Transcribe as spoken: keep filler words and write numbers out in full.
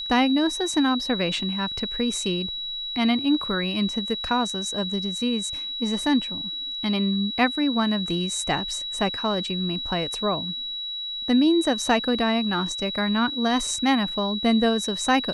Diagnosis and observation have to precede, and an inquiry into the causes of the disease is essential, and in every one of these steps, psychology may play its role. The means of psychodiagnostic are not less manifold than those of psycho